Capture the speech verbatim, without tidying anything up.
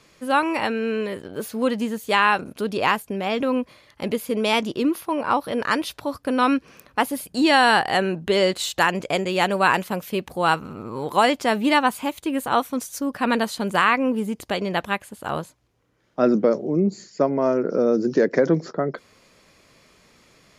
Saison. Ähm, es wurde dieses Jahr, so die ersten Meldungen, ein bisschen mehr die Impfung auch in Anspruch genommen. Was ist Ihr ähm, Bildstand Ende Januar, Anfang Februar? Rollt da wieder was Heftiges auf uns zu? Kann man das schon sagen? Wie sieht es bei Ihnen in der Praxis aus? Also bei uns, sag mal, sind die Erkältungskrankheiten